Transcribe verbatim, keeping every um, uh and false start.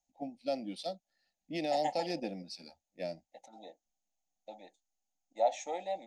kum falan diyorsan yine Antalya derim mesela yani. E tabii. Tabii. Ya şöyle